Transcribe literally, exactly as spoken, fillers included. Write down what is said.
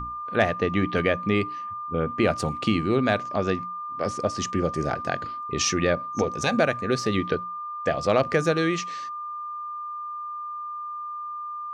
lehet egy gyűjtögetni piacon kívül, mert az egy, az, azt is privatizálták. És ugye volt az embereknél, összegyűjtött te az alapkezelő is,